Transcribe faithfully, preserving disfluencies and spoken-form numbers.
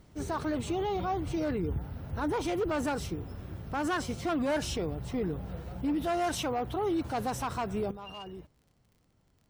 სახლებში რა იყავ მშიერიო. ანდა შედი ბაზარშიო. ბაზარში ჩვენ ვერ შევა, თვილო. იმიტომ ვერ შევავთ, რომ იქ გადასახადია მაღალი.